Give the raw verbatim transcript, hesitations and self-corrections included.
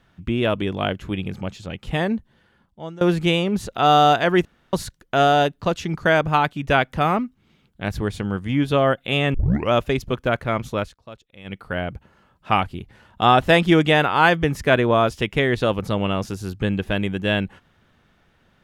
B, I'll be live tweeting as much as I can on those games. Uh, everything else, uh, clutch and crab hockey dot com. That's where some reviews are, and uh, facebook dot com slash clutch and crab hockey. Uh, thank you again. I've been Scotty Waz. Take care of yourself and someone else. This has been Defending the Den.